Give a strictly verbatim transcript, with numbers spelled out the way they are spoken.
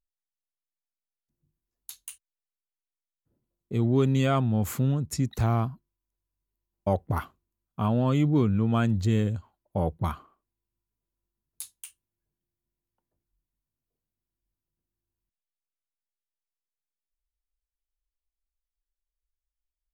Èwo ni a mọ̀ fún títa ọ̀pá? Àwọn Ígbò ló máa ń jẹ ọ̀pá.